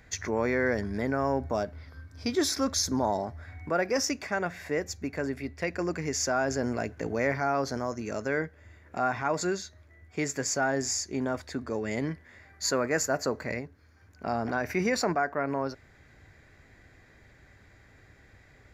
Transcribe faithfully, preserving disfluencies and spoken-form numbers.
Destroyer and Minnow, but he just looks small. But I guess he kind of fits, because if you take a look at his size and like the warehouse and all the other uh, houses, he's the size enough to go in. So I guess that's okay. Uh, now if you hear some background noise,